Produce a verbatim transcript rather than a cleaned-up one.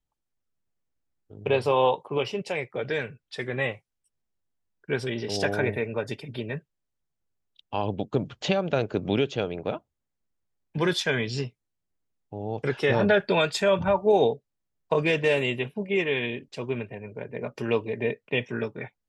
음. 그래서 그걸 신청했거든, 최근에. 그래서 이제 시작하게 오. 된 거지, 계기는. 아, 뭐, 그 체험단 그 무료 체험인 거야? 무료 체험이지. 오, 그렇게 한 야, 달 동안 체험하고, 거기에 대한 이제 후기를 적으면 되는 거야, 내가 블로그에, 내, 내 블로그에.